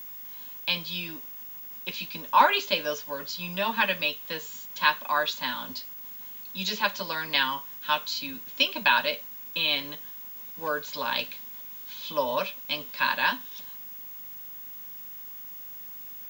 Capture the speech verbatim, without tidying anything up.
and you, if you can already say those words, you know how to make this tap R sound. You just have to learn now how to think about it in words like flor and cara.